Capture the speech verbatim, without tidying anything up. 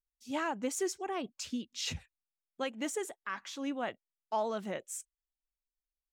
yeah, this is what I teach. Like, this is actually what all of it's